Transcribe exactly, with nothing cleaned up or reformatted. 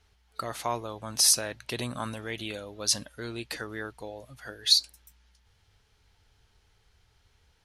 Garofalo once said getting on the radio was an early career goal of hers.